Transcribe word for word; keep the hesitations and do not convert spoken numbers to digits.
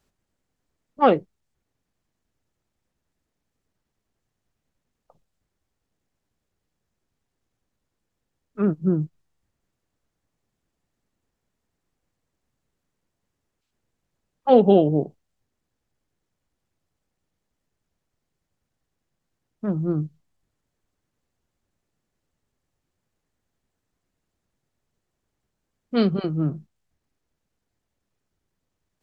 はい。うん、うん。ほうほうほう。うん、うん。うん、うん、うん。